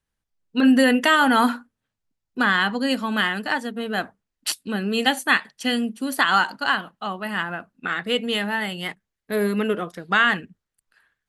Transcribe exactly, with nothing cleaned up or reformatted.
มันเดือนเก้าเนาะหมาปกติของหมามันก็อาจจะเป็นแบบเหมือนมีลักษณะเชิงชู้สาวอ่ะก็อาจออกไปหาแบบหมาเพศเมียอะไรอย่างเงี้ยเออมันหลุดออกจากบ้าน